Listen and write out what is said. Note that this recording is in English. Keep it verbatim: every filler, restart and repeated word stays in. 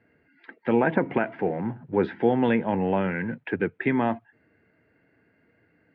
The latter platform was formerly on loan to the Pima